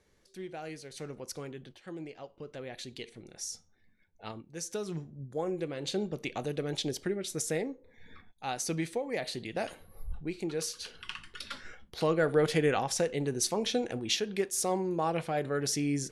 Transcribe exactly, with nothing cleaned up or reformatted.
Three values are sort of what's going to determine the output that we actually get from this. Um, this does one dimension, but the other dimension is pretty much the same. Uh, so before we actually do that, we can just plug our rotated offset into this function, and we should get some modified vertices